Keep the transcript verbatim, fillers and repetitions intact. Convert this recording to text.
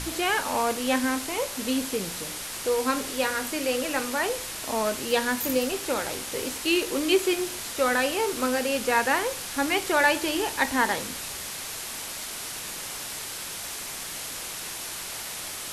Inch है और यहाँ पे बीस इंच है, तो हम यहाँ से लेंगे लंबाई और यहाँ से लेंगे चौड़ाई। तो इसकी उन्नीस इंच चौड़ाई है मगर ये ज़्यादा है, हमें चौड़ाई चाहिए अठारह इंच।